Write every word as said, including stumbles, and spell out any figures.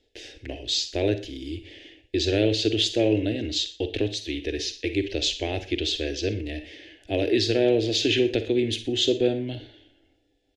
Mnoho staletí Izrael se dostal nejen z otroctví, tedy z Egypta zpátky do své země, ale Izrael zase žil takovým způsobem,